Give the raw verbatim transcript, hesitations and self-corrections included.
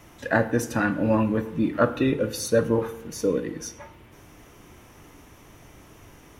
at this time, along with the update of several facilities.